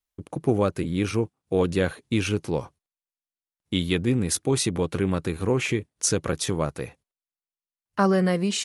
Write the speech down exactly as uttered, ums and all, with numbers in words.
щоб купувати їжу, одяг і житло. І єдиний спосіб отримати гроші – це працювати. Але навіщо